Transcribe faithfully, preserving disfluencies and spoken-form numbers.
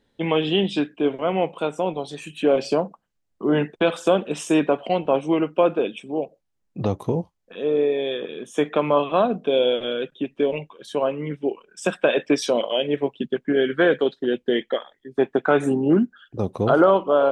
Imagine, j'étais vraiment présent dans une situation où une personne essayait d'apprendre à jouer le padel, tu vois. D'accord. Et ses camarades euh, qui étaient en- sur un niveau, certains étaient sur un niveau qui était plus élevé, d'autres ils étaient, ca- ils étaient quasi nuls. D'accord. Alors, euh,